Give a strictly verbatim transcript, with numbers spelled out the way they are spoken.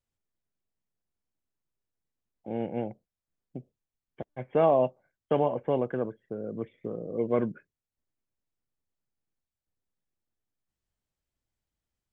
م- م. تحسها شبه أصالة كده، بس بس غربي.